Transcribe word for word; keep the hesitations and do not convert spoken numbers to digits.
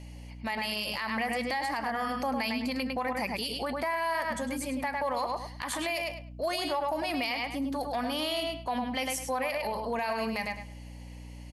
মানে আমরা যেটা সাধারণত নাইনটিনে করে থাকি ওইটা যদি চিন্তা করো আসলে ওই রকমই ম্যাথ, কিন্তু অনেক কমপ্লেক্স করে ওরা ওই ম্যাথ